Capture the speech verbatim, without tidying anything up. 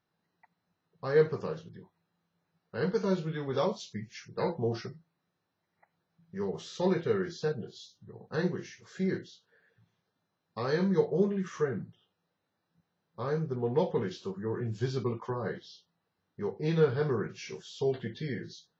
I empathize with you. I empathize with you without speech, without motion. Your solitary sadness, your anguish, your fears. I am your only friend. I am the monopolist of your invisible cries, your inner hemorrhage of salty tears.